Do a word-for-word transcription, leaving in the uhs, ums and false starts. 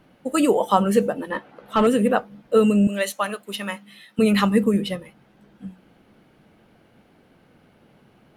กูก็อยู่กับความรู้สึกแบบนั้นอะความรู้สึกที่แบบเออมึงมึงรีสปอนส์กับกูใช่ไหมมึงยังทำให้กูอยู่ใช่ไหม